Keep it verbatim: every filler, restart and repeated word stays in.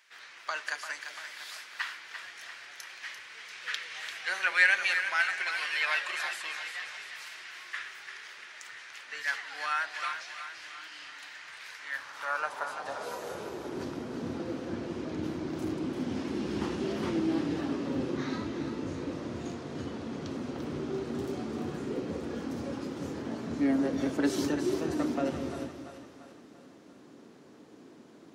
Para el café. Yo se lo voy a dar a mi hermano que le lleva al Cruz Azul. De Irapuato. Y todas las casitas. Miren, el fresita está padre.